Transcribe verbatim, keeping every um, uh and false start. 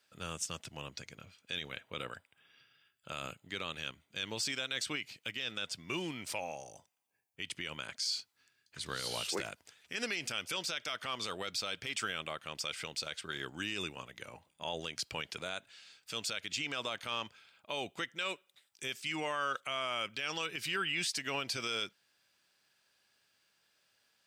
No, it's not the one I'm thinking of. Anyway, whatever. Uh, good on him. And we'll see that next week. Again, that's Moonfall. H B O Max is where you'll watch Sweet. that. In the meantime, film sack dot com is our website. Patreon.com slash filmsacks where you really want to go. All links point to that. filmsack at gmail dot com. Oh, quick note. If you are uh, download, if you're used to going to the